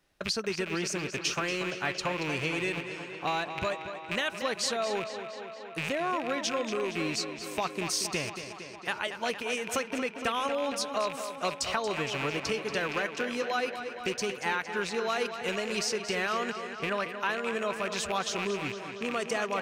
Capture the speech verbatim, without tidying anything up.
episode they did recently with the train, I totally hated. Uh, but Netflix, so their original movies fucking stink. I, like it's like the McDonald's of, of television, where they take a director you like, they take actors you like, and then you sit down and you're like, I don't even know if I just watched a movie. Me and my dad watched